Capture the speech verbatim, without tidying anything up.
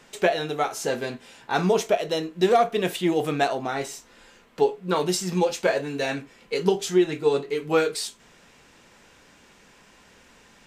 better than the Rat seven, and much better than, there have been a few other Metal Mice, but no, this is much better than them. It looks really good, it works